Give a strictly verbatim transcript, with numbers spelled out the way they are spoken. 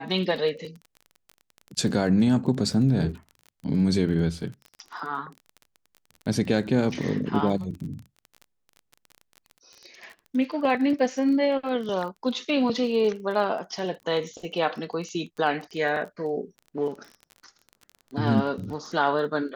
Gardening कर रही थी। अच्छा, गार्डनिंग आपको पसंद है? मुझे भी वैसे। हाँ। ऐसे क्या क्या आप उगा हाँ, लेते हैं? मेरे को गार्डनिंग पसंद है और अ, कुछ भी मुझे ये बड़ा अच्छा लगता है, जैसे कि आपने कोई सीड प्लांट किया तो वो अ, हम्म। वो फ्लावर बन